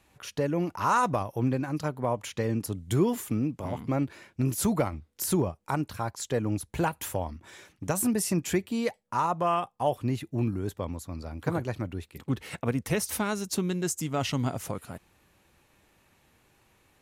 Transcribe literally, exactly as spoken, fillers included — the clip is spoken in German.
Stellung, aber um den Antrag überhaupt stellen zu dürfen, braucht man einen Zugang zur Antragsstellungsplattform. Das ist ein bisschen tricky, aber auch nicht unlösbar, muss man sagen. Können wir gleich mal durchgehen. Gut, aber die Testphase zumindest, die war schon mal erfolgreich.